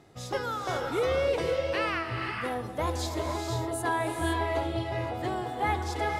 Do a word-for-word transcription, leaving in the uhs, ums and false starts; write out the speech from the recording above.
The vegetables are here, the vegetables